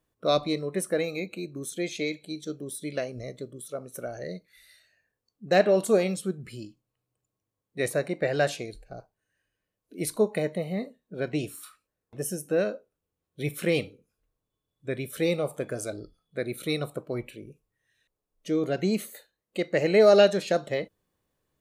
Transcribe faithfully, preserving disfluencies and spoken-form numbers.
तो आप ये नोटिस करेंगे कि दूसरे शेर की जो दूसरी लाइन है, जो दूसरा मिसरा है, दैट ऑल्सो एंड्स विद भी, जैसा कि पहला शेर था। इसको कहते हैं रदीफ। This is the refrain, the refrain of the ghazal, the refrain of the poetry. जो रदीफ के पहले वाला जो शब्द है